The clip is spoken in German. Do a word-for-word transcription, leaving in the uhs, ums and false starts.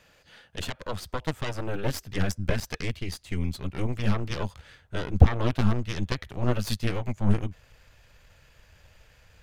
Ich habe auf Spotify so eine Liste, die heißt Best achtziger Tunes und irgendwie haben die auch, äh, ein paar Leute haben die entdeckt, ohne dass ich die irgendwo